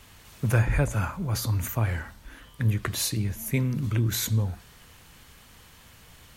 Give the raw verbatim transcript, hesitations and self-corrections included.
The heather was on fire, and you could see a thin blue smoke.